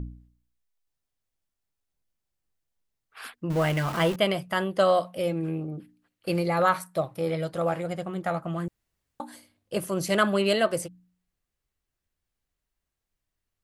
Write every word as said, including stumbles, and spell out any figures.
Bueno, ahí tenés tanto em, en el Abasto, que era el otro barrio que te comentaba, como en, eh, funciona muy bien lo que se